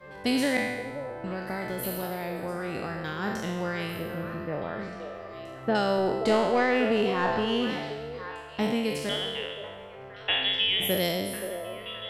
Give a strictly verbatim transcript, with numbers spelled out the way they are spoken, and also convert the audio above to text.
Things are regardless of whether I worry or not, and worrying gets me through the door. So don't worry, be happy. I think it's great as it is.